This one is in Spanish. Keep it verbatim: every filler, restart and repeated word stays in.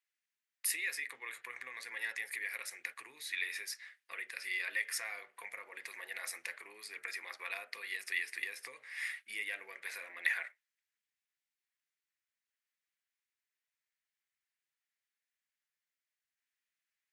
Sí, así como por por ejemplo, no sé, mañana tienes que viajar a Santa Cruz y le dices ahorita, sí, Alexa, compra boletos mañana a Santa Cruz del precio más barato y esto y esto y esto, y ella lo va a empezar a manejar.